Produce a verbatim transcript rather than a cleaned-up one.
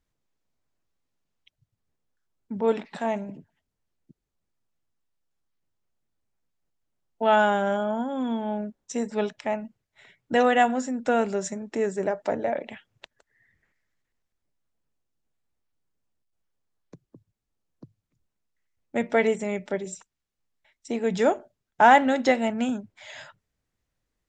Volcán. Wow, sí es volcán. Devoramos en todos los sentidos de la palabra. Me parece, me parece. ¿Sigo yo? Ah, no, ya gané.